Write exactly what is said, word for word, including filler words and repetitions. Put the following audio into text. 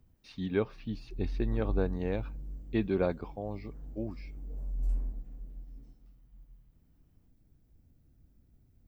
Si leur fils est seigneur d'Asnières et de la Grange-Rouge.